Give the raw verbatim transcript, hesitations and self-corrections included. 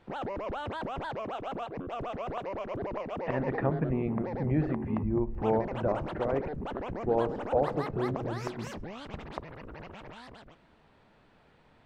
An accompanying music video for Last Strike was also filmed in Sweden.